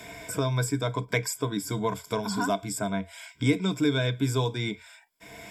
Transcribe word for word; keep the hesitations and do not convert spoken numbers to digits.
Sledujeme si to ako textový súbor, v ktorom Aha. sú zapísané jednotlivé epizódy.